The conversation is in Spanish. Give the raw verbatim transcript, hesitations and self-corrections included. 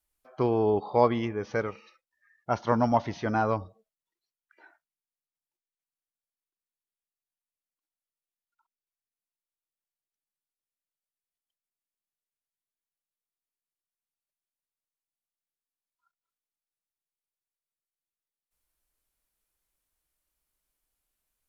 tu hobby de ser astrónomo aficionado?